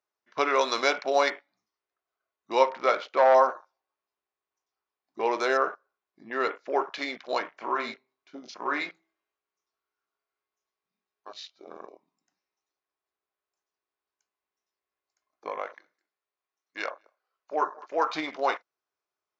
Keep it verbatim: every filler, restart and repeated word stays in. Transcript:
put it on the midpoint, go up to that star, go to there, and you're at fourteen point three two three. Let's, uh, thought I could, yeah, fourteen point